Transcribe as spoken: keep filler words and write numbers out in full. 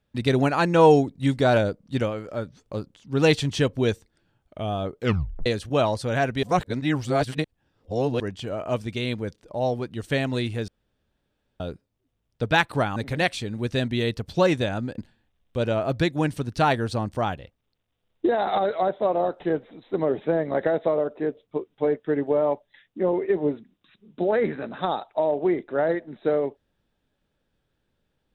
to get a win. I know you've got a you know a, a relationship with uh, as well, so it had to be the whole leverage of the game with all what your family has, uh, the background, the connection with N B A to play them. But uh, a big win for the Tigers on Friday. Yeah, I, I thought our kids, similar thing. Like I thought our kids p- played pretty well. You know, it was blazing hot all week, right? And so